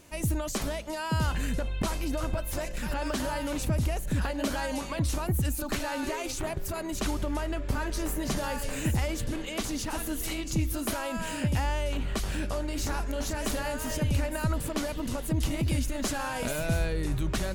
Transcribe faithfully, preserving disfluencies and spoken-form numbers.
Scheiße noch strecken, ah, da pack ich noch ein paar Zweckreime rein und ich vergesse einen Reim und mein Schwanz ist so klein. Ja, ich rap zwar nicht gut und meine Punch ist nicht nice. Ey, ich bin itchy, ich hasse es itchy zu sein. Ey, und ich hab nur scheiß Lines. Ich hab keine Ahnung von Rap und trotzdem kick ich den Scheiß. Ey, du kennst